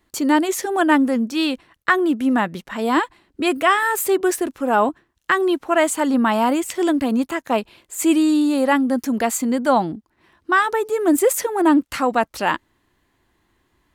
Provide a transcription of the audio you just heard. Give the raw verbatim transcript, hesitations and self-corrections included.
मिन्थिनानै सोमोनांदों दि आंनि बिमा बिफाया बे गासै बोसोरफोराव आंनि फरायसालिमायारि सोलोंथायनि थाखाय सिरियै रां दोनथुमगासिनो दं। मा बायदि मोनसे सोमोनांथाव बाथ्रा!